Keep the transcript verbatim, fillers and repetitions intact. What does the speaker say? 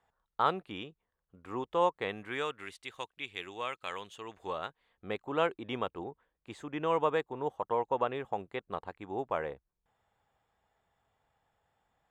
আনকি দ্ৰুত কেন্দ্ৰীয় দৃষ্টিশক্তি হেৰুওৱাৰ কাৰণস্বৰূপ হোৱা মেকুলাৰ ইডিমাতো কিছুদিনৰ বাবে কোনো সতৰ্কবাণীৰ সংকেত নাথাকিবও পাৰে।